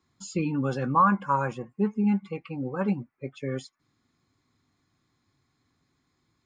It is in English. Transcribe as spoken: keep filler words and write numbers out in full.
The scene was a montage of Vivian taking wedding pictures.